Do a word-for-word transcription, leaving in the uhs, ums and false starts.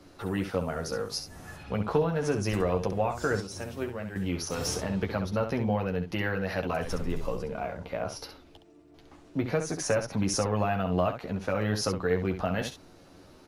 to refill my reserves. When coolant is at zero, the walker is essentially rendered useless and becomes nothing more than a deer in the headlights of the opposing Ironcast. Because success can be so reliant on luck and failure so gravely punished,